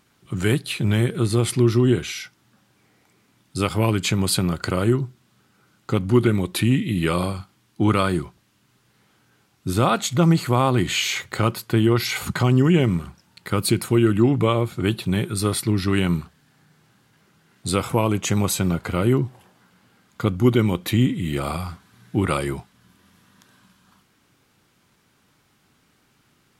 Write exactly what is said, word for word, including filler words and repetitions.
Već ne zaslužuješ. Zahvalit ćemo se na kraju, kad budemo ti i ja u raju. Zač da mi hvališ, kad te još vkanjujem, kad si tvoju ljubav već ne zaslužujem. Zahvalit ćemo se na kraju, kad budemo ti i ja u raju.